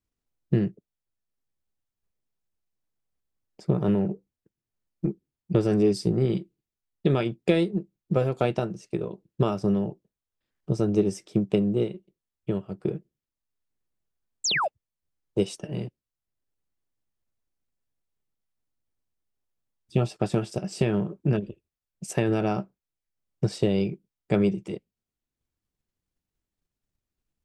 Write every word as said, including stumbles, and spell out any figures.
うん。そう、あの、ロサンゼルスに、で、まあ一回場所変えたんですけど、まあその、ロサンゼルス近辺でよんはくでしたね。しました、勝ちました。試合を、なんか、さよならの試合が見れて、